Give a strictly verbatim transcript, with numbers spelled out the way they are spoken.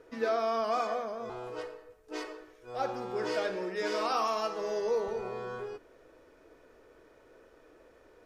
A tu puerta hemos llegado.